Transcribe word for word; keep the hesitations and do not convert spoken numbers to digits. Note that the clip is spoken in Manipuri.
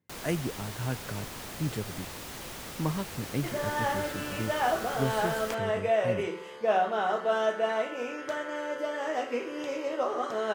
ꯑꯩꯒꯤ ꯑꯥꯙꯥꯔ ꯀꯥꯔꯗ ꯄꯤꯗ꯭ꯔꯕꯗꯤ ꯃꯍꯥꯛꯅ ꯑꯩꯒꯤ ꯑꯦꯄ꯭ꯂꯤꯀꯦꯁꯟ ꯑꯗꯨ ꯄ꯭ꯔꯣꯁꯦꯁ ꯇꯧꯔꯣꯏ ꯍꯥꯏꯅ